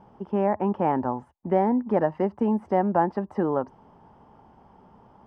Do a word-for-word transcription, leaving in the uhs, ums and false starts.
care and candles. Then get a fifteen stem bunch of tulips.